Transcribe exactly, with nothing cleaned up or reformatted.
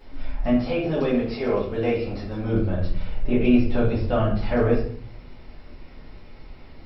and taken away materials relating to the movement. The Avis Turkestan terrorist